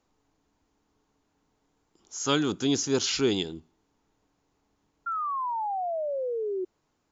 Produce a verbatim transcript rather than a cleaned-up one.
салют ты несовершенен